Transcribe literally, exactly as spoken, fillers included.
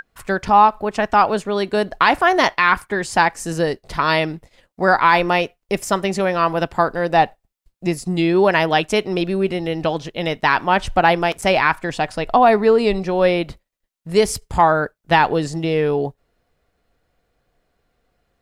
after talk, which I thought was really good. I find that after sex is a time where I might, if something's going on with a partner that is new and I liked it, and maybe we didn't indulge in it that much, but I might say after sex, like, oh, I really enjoyed this part that was new.